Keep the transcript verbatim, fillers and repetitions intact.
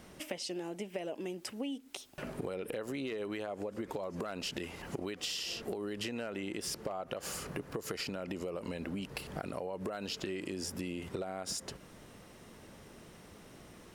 Professional Development Week. Well, every year we have what we call Branch Day, which originally is part of the Professional Development Week, and our Branch Day is the last